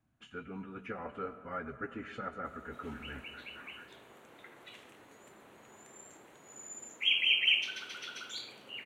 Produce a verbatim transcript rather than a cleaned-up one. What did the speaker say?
under the charter by the British South Africa Company.